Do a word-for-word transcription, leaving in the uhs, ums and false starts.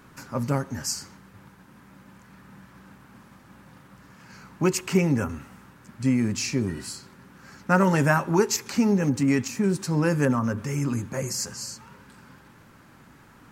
of darkness. Which kingdom do you choose? Not only that, which kingdom do you choose to live in on a daily basis?